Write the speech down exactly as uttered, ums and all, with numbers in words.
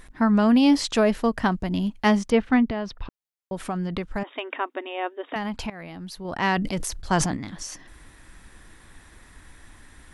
harmonious, joyful company, as different as possible from the depressing company of the sanitariums, will add its pleasantness.